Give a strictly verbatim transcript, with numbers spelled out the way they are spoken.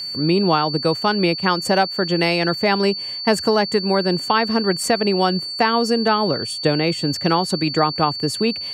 Meanwhile, the GoFundMe account set up for Janae and her family has collected more than five hundred seventy-one thousand dollars. Donations can also be dropped off this week